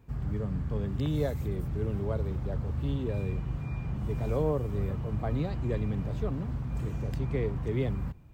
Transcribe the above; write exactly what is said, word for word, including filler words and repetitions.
Estuvieron todo el día, que tuvieron un lugar de, de acogida, de, de calor, de compañía y de alimentación, ¿no? Este, así que, que bien.